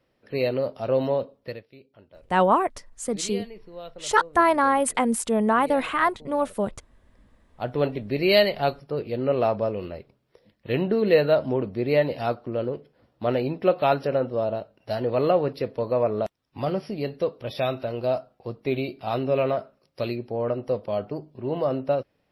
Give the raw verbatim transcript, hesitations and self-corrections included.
Thou art, said she. Shut thine eyes and stir neither hand nor foot. అటువంటి బిర్యానీ ఆకుతో ఎన్నో లాభాలు ఉన్నాయి. రెండు లేదా మూడు బిర్యానీ ఆకులను మన ఇంట్లో కాల్చడం ద్వారా దానివల్ల వచ్చే పొగ వల్ల మనసు ఎంతో ప్రశాంతంగా, ఒత్తిడి, ఆందోళన తొలగిపోవడంతో పాటు రూమ్ అంతా